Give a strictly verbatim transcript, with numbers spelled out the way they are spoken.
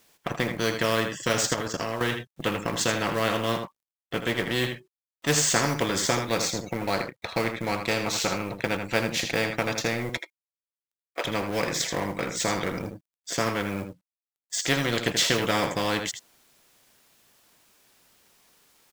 I think the guy, the first guy was Ari. I don't know if I'm saying that right or not, but big up you. This sample is sounding like some kind of like Pokemon game or something, like an adventure game kind of thing. I don't know what it's from, but it's sounding, sounding, it's giving me like a chilled out vibe.